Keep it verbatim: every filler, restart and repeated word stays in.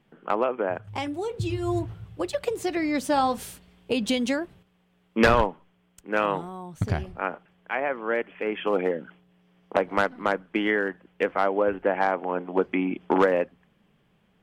I love that. And would you would you consider yourself a ginger? No, no. Oh, okay. Uh, I have red facial hair. Like my, my beard, if I was to have one, would be red.